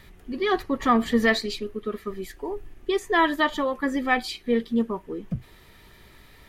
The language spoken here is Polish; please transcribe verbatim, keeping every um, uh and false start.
Gdy odpocząwszy zeszliśmy ku torfowisku, pies nasz zaczął okazywać wielki niepokój.